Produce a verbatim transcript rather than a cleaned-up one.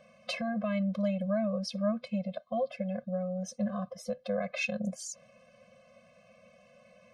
Turbine blade rows rotated alternate rows in opposite directions.